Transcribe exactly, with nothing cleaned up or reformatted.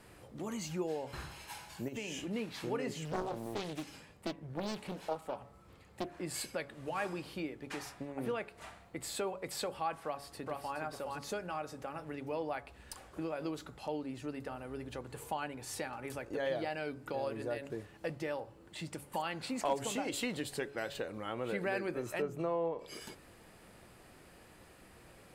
What is your niche? Thing, niche. What niche. is your thing that, that we can offer? That is like why we're here? Because mm. I feel like it's so it's so hard for us to for define us to ourselves. Define. And certain artists have done it really well. Like like Lewis Capaldi, he's really done a really good job of defining a sound. He's like the yeah, piano yeah. god, yeah, exactly. and then Adele. She's defined. She's oh, she back. she just took that shit and ran with she it. She ran with there's, it. There's no.